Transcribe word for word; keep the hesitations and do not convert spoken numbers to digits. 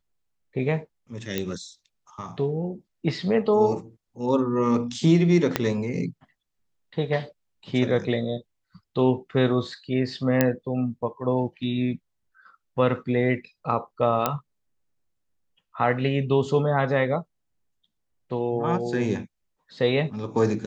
ठीक है। मिठाई बस। हाँ। तो इसमें तो और और खीर भी रख लेंगे। ठीक है, अच्छा खीर रख रहेगा। लेंगे। तो फिर उस केस में तुम पकड़ो कि पर प्लेट आपका हार्डली दो सौ में आ जाएगा। हाँ तो सही है। सही है। मतलब कोई दिक्कत